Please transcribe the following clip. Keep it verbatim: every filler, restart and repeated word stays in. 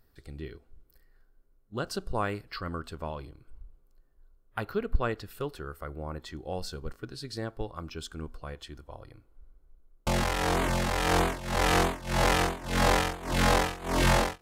it can do. Let's apply tremor to volume. I could apply it to filter if I wanted to also, but for this example, I'm just going to apply it to the volume.